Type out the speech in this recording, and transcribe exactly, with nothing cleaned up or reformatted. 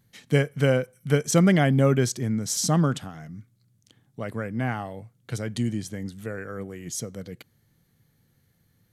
The the the something I noticed in the summertime, like right now, because I do these things very early so that it